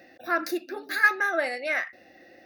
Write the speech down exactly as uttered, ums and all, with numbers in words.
ความคิดพลุ่งพล่านมากเลยนะเนี่ย